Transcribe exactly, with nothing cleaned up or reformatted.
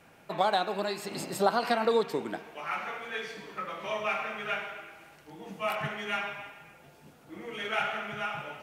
baad adaguna isla halkan anagoo joogna waxa ka mid ah iskuulka doctor baa ka mid ah ugu baa ka mid ah inuu leeyahay ka mid ah